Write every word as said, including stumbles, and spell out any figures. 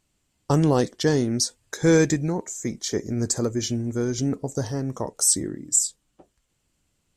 Unlike James, Kerr did not feature in the television version of the Hancock series.